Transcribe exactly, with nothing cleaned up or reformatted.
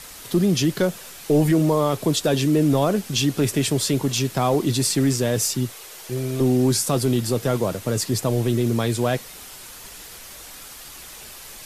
tudo indica, houve uma quantidade menor de PlayStation cinco digital e de Series S nos Estados Unidos até agora. Parece que eles estavam vendendo mais o X.